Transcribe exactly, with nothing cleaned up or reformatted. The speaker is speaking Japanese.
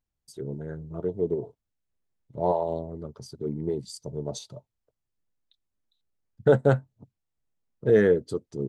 ですよね。なるほど。ああ、なんかすごいイメージつかめました。ええ、ちょっと